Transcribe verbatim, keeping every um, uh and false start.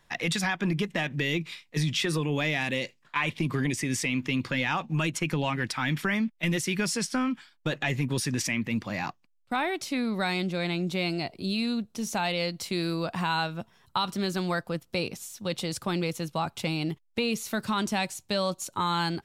It just happened to get that big. As you chiseled away at it, I think we're going to see the same thing play out. Might take a longer time frame in this ecosystem, but I think we'll see the same thing play out. Prior to Ryan joining Jing, you decided to have Optimism work with Base, which is Coinbase's blockchain. Base, for context, built on